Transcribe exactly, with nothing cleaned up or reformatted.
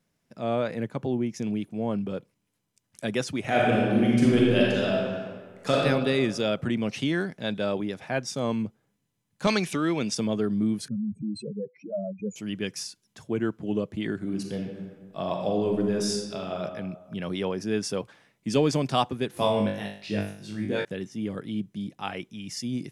uh, in a couple of weeks in week one, but I guess we have been alluding to it that uh, cut down day is uh, pretty much here, and uh, we have had some coming through and some other moves coming through. So I got uh, Jeff Zrebiec's Twitter pulled up here, who has been uh, all over this, uh, and you know he always is. So he's always on top of it. Follow him at Jeff Zrebiec. That is Z R E B I E C. If